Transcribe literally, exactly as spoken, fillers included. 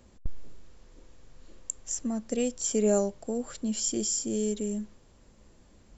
смотреть сериал кухня все серии